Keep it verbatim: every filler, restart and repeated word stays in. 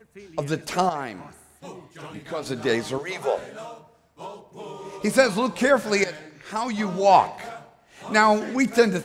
of the time because the days are evil. He says, look carefully at how you walk. Now, we tend to